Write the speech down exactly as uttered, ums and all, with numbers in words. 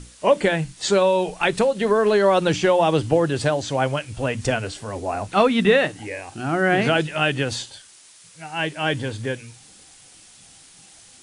Okay, so I told you earlier on the show I was bored as hell, so I went and played tennis for a while. Oh, you did? Yeah. All right. I, I just, I, I just didn't.